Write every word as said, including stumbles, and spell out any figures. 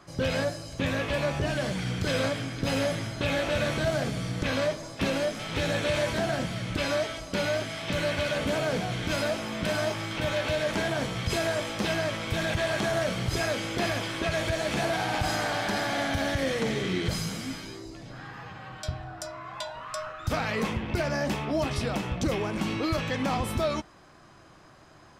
Hey, Billy, what you doing? Looking all smooth.